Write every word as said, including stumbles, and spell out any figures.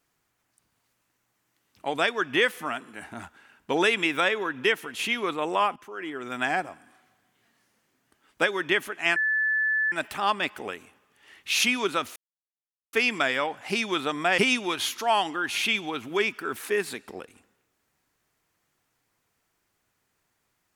Oh, they were different. Believe me, they were different. She was a lot prettier than Adam. They were different anatomically. She was a female, he was a male. He was stronger, she was weaker physically.